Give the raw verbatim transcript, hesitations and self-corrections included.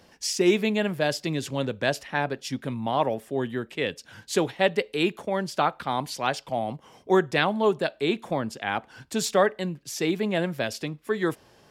Saving and investing is one of the best habits you can model for your kids. So head to acorns.com slash calm or download the Acorns app to start in saving and investing for your